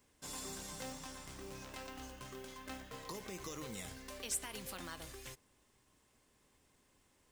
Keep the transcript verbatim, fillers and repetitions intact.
COPE Coruña. Estar informado.